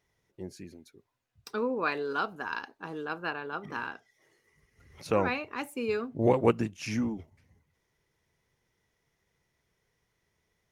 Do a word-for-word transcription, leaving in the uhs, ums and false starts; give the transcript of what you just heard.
in season two. Oh, I love that. I love that. I love that. So, all right, I see you. What What did you